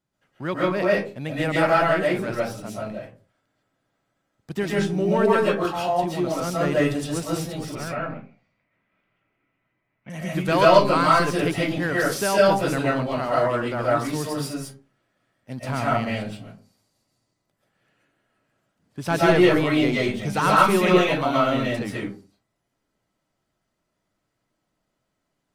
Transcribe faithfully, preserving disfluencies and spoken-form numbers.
real, real quick, quick, and then, and get, get about our day for the rest of the Sunday. But there's, there's more, more that we're called to on a Sunday than just listening to a sermon. And if you, and you develop the mindset of taking care of self as the number one priority with our resources and time management. This idea, this idea of re-engaging, because I'm, I'm feeling it on my own end too.